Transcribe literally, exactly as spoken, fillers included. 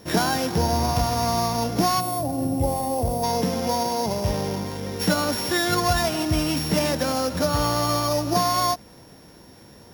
开过。